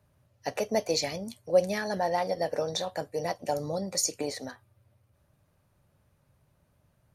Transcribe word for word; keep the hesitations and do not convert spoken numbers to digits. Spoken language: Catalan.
Aquest mateix any guanyà la medalla de bronze al Campionat del món de ciclisme.